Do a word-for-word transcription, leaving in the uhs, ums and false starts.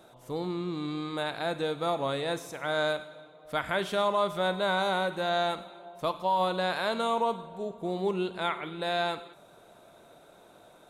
ثم أدبر يسعى فحشر فنادى فقال أنا ربكم الأعلى